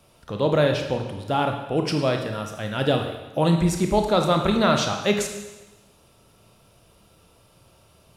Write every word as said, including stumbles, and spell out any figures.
Všetko dobré, športu zdar, počúvajte nás aj naďalej. Olympijský podcast vám prináša ex